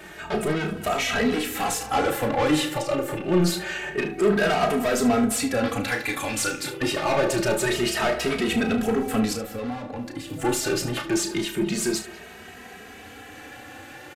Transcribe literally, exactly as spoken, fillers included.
Obwohl wahrscheinlich fast alle von euch, fast alle von uns in irgendeiner Art und Weise mal mit Zeta in Kontakt gekommen sind. Ich arbeite tatsächlich tagtäglich mit einem Produkt von dieser Firma und ich wusste es nicht, bis ich für dieses